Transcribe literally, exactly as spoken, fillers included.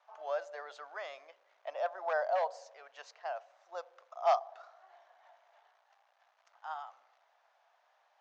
was there was a ring, and everywhere else it would just kind of flip up. Um,